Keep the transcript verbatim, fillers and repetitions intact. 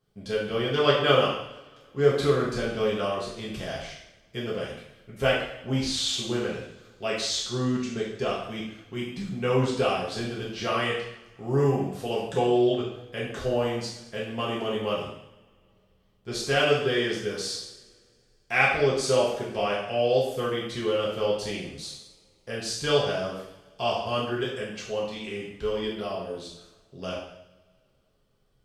ten billion dollars. They're like, no, no, we have two hundred ten billion dollars in cash in the bank. In fact, we swim in it like Scrooge McDuck. We, we do nosedives into the giant room full of gold and coins and money, money, money. The stat of the day is this. Apple itself could buy all thirty-two N F L teams and still have one hundred twenty-eight billion dollars left